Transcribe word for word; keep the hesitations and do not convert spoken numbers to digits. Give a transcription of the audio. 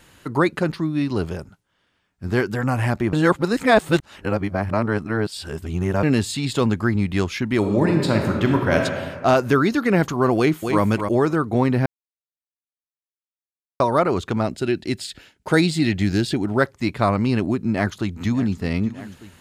a great country we live in. And they're, they're not happy. But they and I'll be back under it. There is and is seized on the Green New Deal should be a warning sign for Democrats. Uh, they're either going to have to run away from it, or they're going to have. Colorado has come out and said it, it's crazy to do this. It would wreck the economy, and it wouldn't actually do anything.